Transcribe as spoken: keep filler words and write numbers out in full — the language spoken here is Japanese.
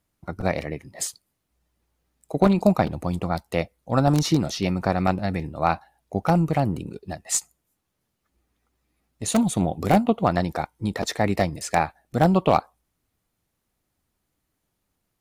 額が得られるんです。ここに今回のポイントがあって、オロナミン C の シーエム から学べるのは五感ブランディングなんです。で、そもそもブランドとは何かに立ち返りたいんですが、ブランドとは